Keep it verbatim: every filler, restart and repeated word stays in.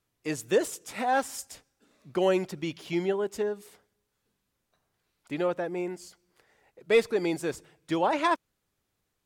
Is this test going to be cumulative? Do you know what that means? It basically means this. Do I have